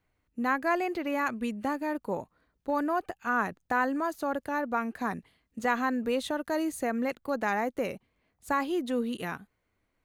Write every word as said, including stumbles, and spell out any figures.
ᱱᱟᱜᱟᱞᱮᱱᱰ ᱨᱮᱭᱟᱜ ᱵᱤᱨᱫᱟᱹᱜᱟᱲ ᱠᱚ ᱯᱚᱱᱚᱛ ᱟᱨ ᱛᱟᱞᱢᱟ ᱥᱚᱨᱠᱟᱨ ᱵᱟᱝᱠᱷᱟᱱ ᱡᱟᱦᱟᱱ ᱵᱮᱥᱚᱨᱠᱟᱨᱤ ᱥᱮᱢᱞᱮᱫ ᱠᱚ ᱫᱟᱨᱟᱭ ᱛᱮ ᱥᱟᱹᱦᱤᱡᱩᱦᱤᱜᱼᱟ ᱾